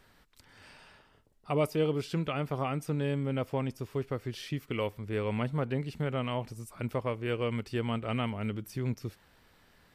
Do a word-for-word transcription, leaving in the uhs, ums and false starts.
Aber es wäre bestimmt einfacher anzunehmen, wenn davor nicht so furchtbar viel schiefgelaufen wäre. Manchmal denke ich mir dann auch, dass es einfacher wäre, mit jemand anderem eine Beziehung zu führen,